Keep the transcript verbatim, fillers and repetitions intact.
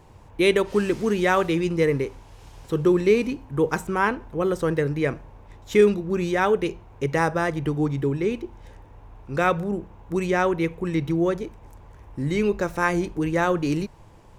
ƴeydo kulle ɓuri yawde e windere nde so dow leydi dow asman walla so nder ndiyam cewngu ɓuri yawde e dabaji dogoji dow leydi ngaburu ɓuri yawde e kulle diwoje lingu ka fahi ɓuri yawde e liɗɗi